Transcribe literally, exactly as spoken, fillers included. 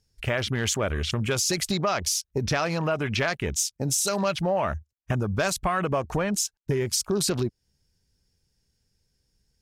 Cashmere sweaters from just sixty bucks, Italian leather jackets, and so much more. And the best part about Quince, they exclusively